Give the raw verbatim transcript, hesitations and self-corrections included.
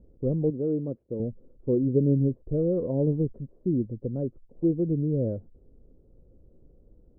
trembled very much so, for even in his terror Oliver could see that the knife quivered in the air.